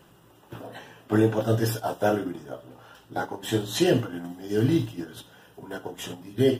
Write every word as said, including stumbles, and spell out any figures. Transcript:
Pero lo importante es atar el hibridado. La cocción siempre en un medio líquido es una cocción directa.